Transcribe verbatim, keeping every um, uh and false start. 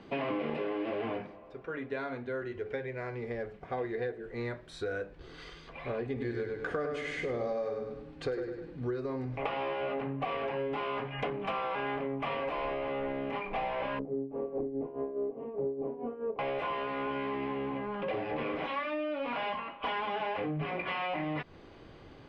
to pretty down and dirty, depending on you have how you have your amp set. Uh, you can do the crunch uh, type rhythm.